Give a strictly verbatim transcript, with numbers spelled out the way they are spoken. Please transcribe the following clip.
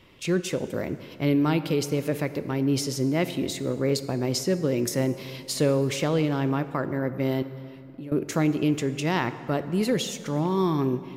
your children. And in my case, they have affected my nieces and nephews who are raised by my siblings. And so Shelley and I, my partner, have been, you know, trying to interject, but these are strong